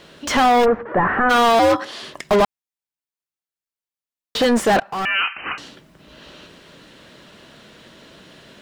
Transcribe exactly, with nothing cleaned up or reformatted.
details, the how, a lot of questions that are